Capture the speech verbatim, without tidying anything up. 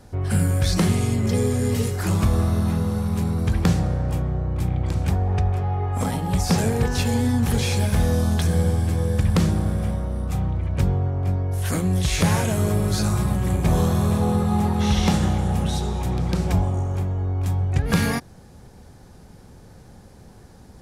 Whose name do you call when you're searching for shelter from the shadows on the wall?